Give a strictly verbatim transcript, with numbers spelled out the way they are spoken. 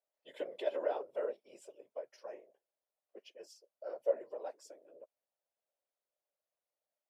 you can get around very easily by train, which is uh, very relaxing. And